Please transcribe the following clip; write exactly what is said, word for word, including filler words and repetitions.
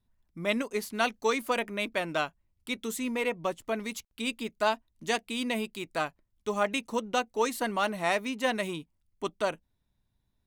ਮੈਨੂੰ ਇਸ ਨਾਲ ਕੋਈ ਫਰਕ ਨਹੀਂ ਪੈਂਦਾ ਕਿ ਤੁਸੀਂ ਮੇਰੇ ਬਚਪਨ ਵਿੱਚ ਕੀ ਕੀਤਾ ਜਾਂ ਕੀ ਨਹੀਂ ਕੀਤਾ, ਤੁਹਾਡੀ ਖੁਦ ਦਾ ਕੋਈ ਸਨਮਾਨ ਹੈ ਵੀ ਜਾਂ ਨਹੀਂ? ਪੁੱਤਰ